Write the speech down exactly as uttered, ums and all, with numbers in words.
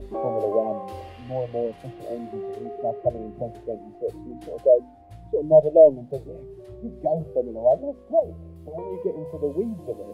Formula One, more and more efficient engines now coming in twenty twenty-six. You sort of go, sort of nod along and think, yeah, you go Formula One, that's great. But when you get into the weeds of it,